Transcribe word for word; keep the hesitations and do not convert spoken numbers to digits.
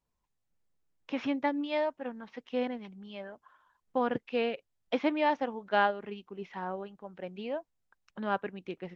que sientan miedo, pero no se queden en el miedo, porque ese miedo a ser juzgado, ridiculizado o incomprendido no va a permitir que se